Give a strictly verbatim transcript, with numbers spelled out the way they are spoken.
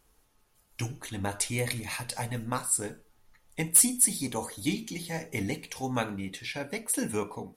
Dunkle Materie hat eine Masse, entzieht sich jedoch jeglicher elektromagnetischer Wechselwirkung.